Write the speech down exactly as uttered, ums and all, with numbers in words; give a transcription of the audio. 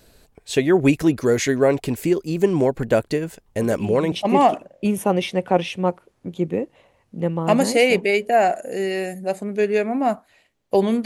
So your weekly grocery run can feel even more productive and that morning... Ama insan işine karışmak gibi ne mana. Ama şey Beyda, e, lafını bölüyorum ama onun